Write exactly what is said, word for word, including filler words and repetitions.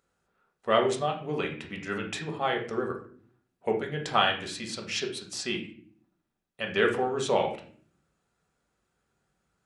For I was not willing to be driven too high up the river, hoping in time to see some ships at sea, and therefore resolved,